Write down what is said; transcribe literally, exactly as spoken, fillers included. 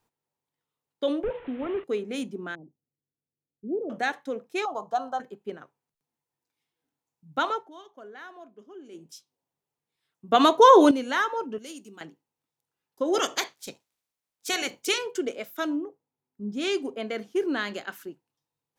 Tombuktu woni koye leydi Mali, wuro dartol kewgo gandal e pinal. Bamako ko laamordo hol leydi. Bamako woni laamordo leydi Mali, ko wuro ɗacce cele tengtuɗe e fannu njeygu e nder hirnange Afrique.